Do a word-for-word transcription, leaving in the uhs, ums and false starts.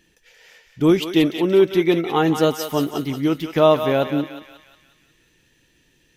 Durch den unnötigen Einsatz von Antibiotika werden